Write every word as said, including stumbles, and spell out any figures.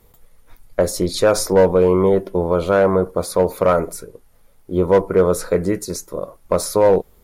А сейчас слово имеет уважаемый посол Франции — Его Превосходительство посол